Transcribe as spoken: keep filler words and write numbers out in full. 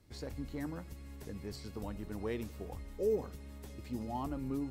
second camera, then this is the one you've been waiting for. Or if you want to move